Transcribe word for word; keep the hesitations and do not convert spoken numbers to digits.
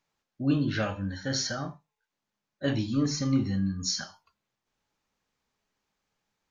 Win ijerrben tasa, ad yens anida nensa.